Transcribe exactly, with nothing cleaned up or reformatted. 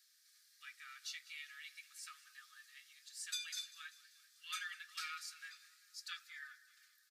like uh, chicken or anything with salmonella in it. You can just simply put water in the glass and then stuff your